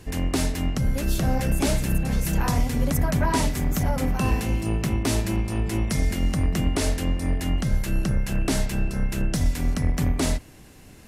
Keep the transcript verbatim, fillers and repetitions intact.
It sure exists first time, but it's got rights and so have I.